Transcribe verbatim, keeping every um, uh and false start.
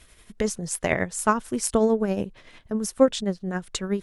business there, softly stole away, and was fortunate enough to reach